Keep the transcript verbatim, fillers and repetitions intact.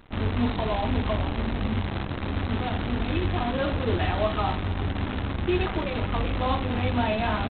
หนูขอร้องหนูขอร้องหนูแบบหนูไม่มีทางเลือกอื่นแล้วอะค่ะพี่ไปคุยกับเขาอีกรอบนึงได้ไหมอะ